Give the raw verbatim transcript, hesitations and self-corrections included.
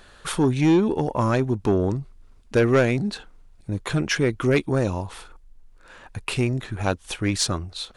Before you or I were born, there reigned, in a country a great way off, a king who had three sons.